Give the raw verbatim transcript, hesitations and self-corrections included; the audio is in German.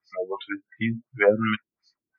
sauber zu werden mit